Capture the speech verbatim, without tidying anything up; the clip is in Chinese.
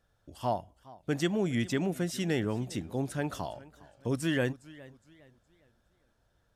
五号，本节目与节目分析内容仅供参考，投资人。